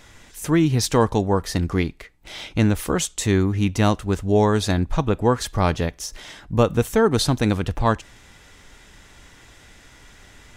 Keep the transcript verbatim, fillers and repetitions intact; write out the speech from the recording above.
three historical works in Greek. In the first two, he dealt with wars and public works projects, but the third was something of a departure.